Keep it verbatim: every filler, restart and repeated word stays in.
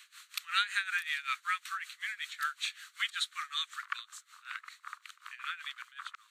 When I had a uh, Brown Prairie Community Church, we just put an offering box in the back. And I didn't even mention all